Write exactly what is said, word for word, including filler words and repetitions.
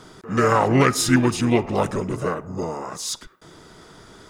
Now let's see what you look like under that mask.